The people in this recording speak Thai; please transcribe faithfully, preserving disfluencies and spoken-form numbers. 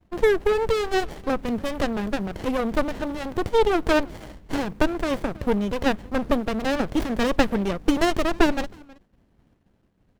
คือเพื่อนดีไงเราเป็นเพื่อนกันมาตั้งแต่มัธยมจนมาทำงานก็ที่เดียวกันหากตั้งใจสอบทุนนี้ด้วยกันมันเป็นไปไม่ได้หรอกที่ฉันจะได้ไปคนเดียวปีหน้าจะได้ไปมัน